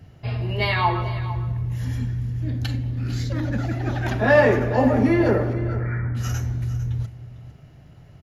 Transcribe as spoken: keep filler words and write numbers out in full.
Now. Hey, over here.